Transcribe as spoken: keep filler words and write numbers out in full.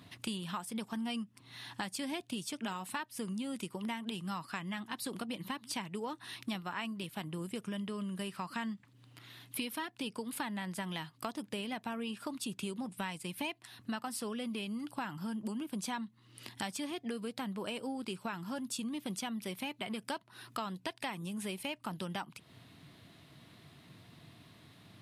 thì họ sẽ được hoan nghênh. À, chưa hết thì trước đó Pháp dường như thì cũng đang để ngỏ khả năng áp dụng các biện pháp trả đũa nhằm vào Anh để phản đối việc London gây khó khăn. Phía Pháp thì cũng phàn nàn rằng là có thực tế là Paris không chỉ thiếu một vài giấy phép mà con số lên đến khoảng hơn bốn mươi phần trăm. À, chưa hết đối với toàn bộ e u thì khoảng hơn chín mươi phần trăm giấy phép đã được cấp, còn tất cả những giấy phép còn tồn đọng thì